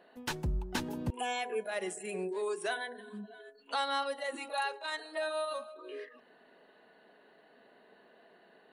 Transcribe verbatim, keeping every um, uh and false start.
Everybody sing goes on. Mama with the zigzag bando.